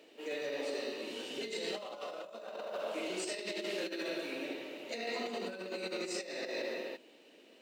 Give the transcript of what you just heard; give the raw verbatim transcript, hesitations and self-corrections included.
che abbiamo sentito. Invece no, allora che ti senti tutte le mattine è appunto un bambino che sente.